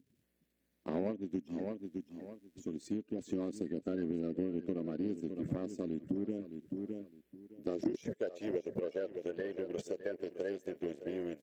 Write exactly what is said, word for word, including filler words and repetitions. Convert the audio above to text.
A ordem do dia. A ordem do dia. Solicito à senhora secretária vereadora doutora Marisa que faça a leitura da justificativa do projeto de lei número setenta e três de dois mil e